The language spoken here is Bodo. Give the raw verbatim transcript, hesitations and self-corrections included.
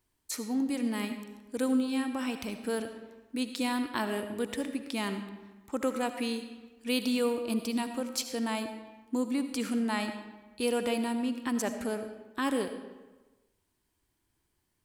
सुबुं बिरनाय, रौनिया बाहायथायफोर, बिगियान आरो बोथोर बिगियान, फट'ग्राफी, रेडिय' एन्टेनाफोर थिखोनाय, मोब्लिब दिहुन्नाय, एर'डायनामिक आनजादफोर, आरो